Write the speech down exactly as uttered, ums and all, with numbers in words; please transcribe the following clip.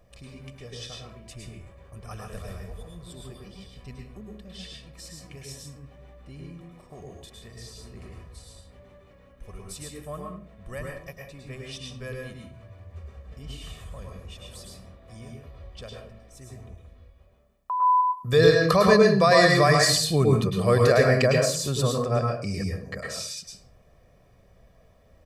King der Charité. Und alle drei Wochen suche ich den unterschiedlichsten Gästen den Code des Lebens. Produziert von Brand Activation Berlin. Ich freue mich auf Sie. Ihr Janet Sehundi. Willkommen bei Weißbund und heute ein ganz besonderer Ehrengast.